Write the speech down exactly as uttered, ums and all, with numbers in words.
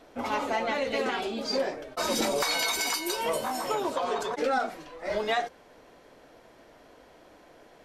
Rasanya manis.